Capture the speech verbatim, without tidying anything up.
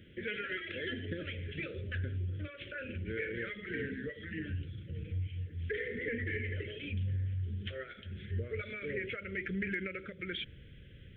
It doesn't really feel nonsense. Yeah, I believe you, I believe you. Alright. Well, I'm out here trying to make a million on a couple of